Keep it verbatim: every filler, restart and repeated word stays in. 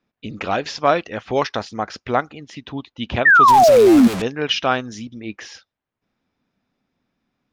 In Greifswald erforscht das Max-Planck-Institut die Kernfusionsanlage Wendelstein sieben X.